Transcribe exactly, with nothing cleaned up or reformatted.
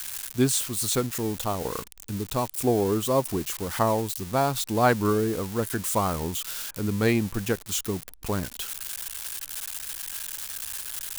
This was the central tower, in the top floors of which were housed the vast library of record files and the main projectoscope plant.